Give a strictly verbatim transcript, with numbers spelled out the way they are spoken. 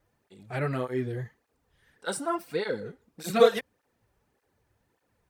I don't know either. That's not fair. It's not,